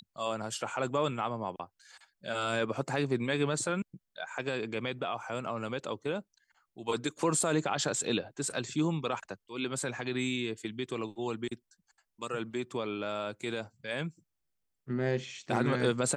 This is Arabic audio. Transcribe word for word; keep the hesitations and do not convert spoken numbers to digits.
اه انا هشرحها لك بقى ونلعبها مع بعض. أه بحط حاجه في دماغي مثلا، حاجه جماد بقى او حيوان او نبات او كده، وبديك فرصه ليك عشر اسئله تسال فيهم براحتك، تقول لي مثلا الحاجه دي في البيت ولا جوه البيت، بره البيت ولا كده، فاهم؟ ماشي لحد ما تمام. مثلا